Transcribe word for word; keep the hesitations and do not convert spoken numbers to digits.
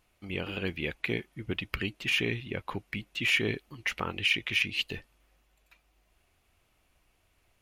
Mehrere Werke über die britische, jakobitische und spanische Geschichte.